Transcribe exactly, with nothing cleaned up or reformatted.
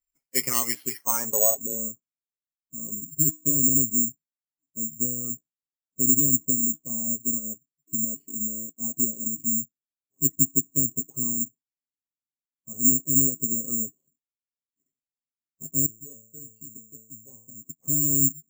they can obviously find a lot more. Um, here's Forum Energy right there, thirty-one seventy-five. They don't have too much in there. Appia Energy, sixty-six cents a pound. Uh, and, they, and they got the rare earth. Uh, Anfield, pretty cheap at sixty-four cents a pound.